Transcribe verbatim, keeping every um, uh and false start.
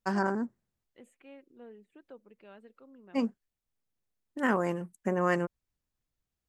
Ajá. Es que lo disfruto porque va a ser con mi Sí. mamá. Ah, bueno, bueno, bueno.